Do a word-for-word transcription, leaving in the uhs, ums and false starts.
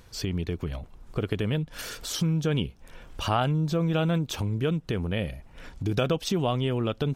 셈이 되고요. 그렇게 되면 순전히 반정이라는 정변 때문에 느닷없이 왕위에 올랐던